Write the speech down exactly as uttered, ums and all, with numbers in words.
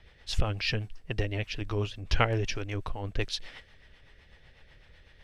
function, and then it actually goes entirely to a new context.